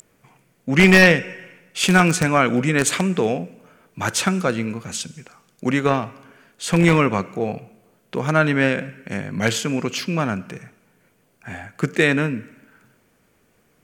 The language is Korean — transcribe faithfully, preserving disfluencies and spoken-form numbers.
우리네 신앙생활, 우리네 삶도 마찬가지인 것 같습니다. 우리가 성령을 받고 또 하나님의 말씀으로 충만한 때, 그때에는